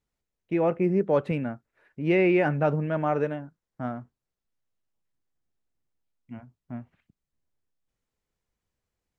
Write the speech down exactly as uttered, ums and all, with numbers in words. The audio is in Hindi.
कि और किसी पहुंचे ही ना। ये ये अंधाधुन में मार देना है। हाँ हाँ हाँ